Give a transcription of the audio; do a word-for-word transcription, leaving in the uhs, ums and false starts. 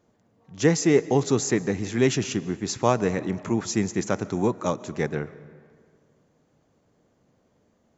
Jesse also said that his relationship with his father had improved since they started to work out together.